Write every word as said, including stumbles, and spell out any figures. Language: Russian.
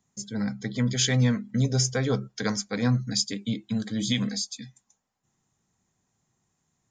Соответственно, таким решениям недостает транспарентности и инклюзивности.